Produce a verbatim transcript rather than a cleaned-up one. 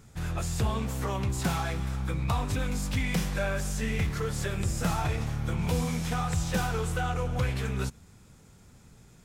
A song from time, the mountains keep their secrets inside. The moon casts shadows that awaken the